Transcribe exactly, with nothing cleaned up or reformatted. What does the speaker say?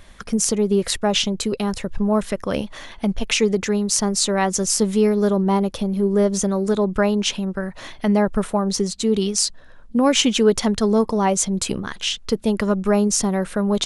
Consider the expression too anthropomorphically, and picture the dream censor as a severe little mannequin who lives in a little brain chamber and there performs his duties. Nor should you attempt to localize him too much, to think of a brain center from which